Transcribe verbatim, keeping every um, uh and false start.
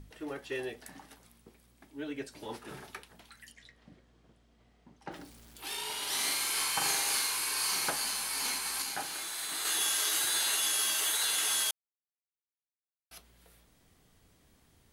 Too much in it really gets clumpy.